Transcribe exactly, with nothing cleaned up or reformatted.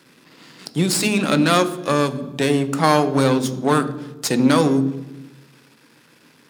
You've seen enough of Dave Caldwell's work to know